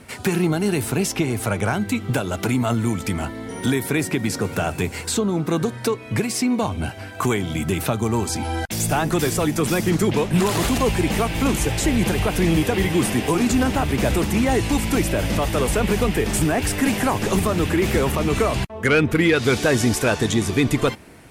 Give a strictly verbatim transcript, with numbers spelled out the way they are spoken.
per rimanere fresche e fragranti dalla prima all'ultima. Le fresche biscottate sono un prodotto Grissin Bon, quelli dei favolosi. Stanco del solito snack in tubo? Nuovo tubo Cric Croc Plus. Scegli tra i quattro inimitabili gusti: original paprika, tortilla e puff twister. Portalo sempre con te. Snacks Cric Croc, o fanno cric o fanno croc. Grand Prix Advertising Strategies ventiquattro